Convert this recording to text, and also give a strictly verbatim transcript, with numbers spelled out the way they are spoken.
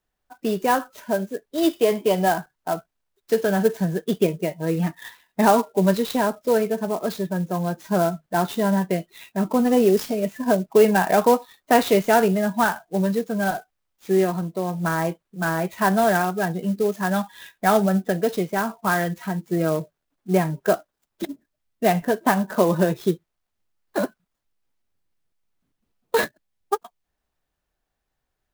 比较层次一点点的，呃，就真的是层次一点点而已哈。然后我们就需要坐一个差不多二十分钟的车，然后去到那边，然后过那个油钱也是很贵嘛。然后在学校里面的话，我们就真的只有很多马来马来餐哦，然后不然就印度餐哦。然后我们整个学校华人餐只有两个，两个档口而已。